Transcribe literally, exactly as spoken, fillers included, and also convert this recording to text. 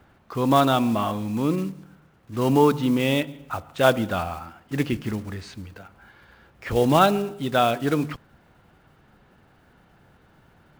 거만한 마음은 넘어짐의 앞잡이다. 이렇게 기록을 했습니다. 교만이다. 이러면